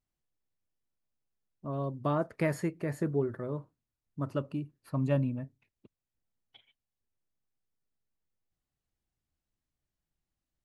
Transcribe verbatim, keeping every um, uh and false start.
अ, बात कैसे कैसे बोल रहे हो? मतलब कि समझा नहीं मैं।